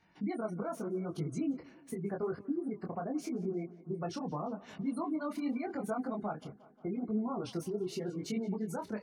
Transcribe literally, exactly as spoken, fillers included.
Без разбрасывания мелких денег, среди которых изредка попадались игры, без большого бала, без огненного фейерверка в замковом парке. Элин понимала, что следующее развлечение будет завтра,